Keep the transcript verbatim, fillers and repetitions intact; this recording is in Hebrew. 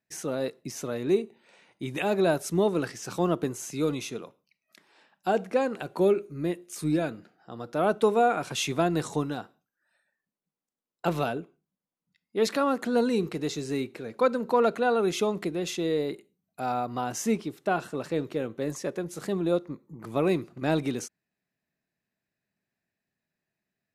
ישראלי ידאג לעצמו ולחיסכון הפנסיוני שלו. עד כאן הכל מצוין. המטרה טובה, החשיבה נכונה. אבל יש כמה כללים כדי שזה יקרה. קודם כל, הכלל הראשון, כדי שהמעסיק יפתח לכם קרן פנסיה, אתם צריכים להיות גברים מעל גיל עשרים.